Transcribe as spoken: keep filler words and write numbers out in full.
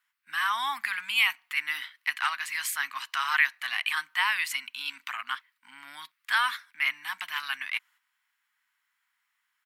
Mä oon kyllä miettinyt, että alkaisi jossain kohtaa harjoittelemaan ihan täysin improna, mutta mennäänpä tällä nyt.